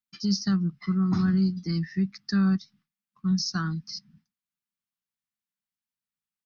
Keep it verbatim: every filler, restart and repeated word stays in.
by'isabukuru muri The Victory Concert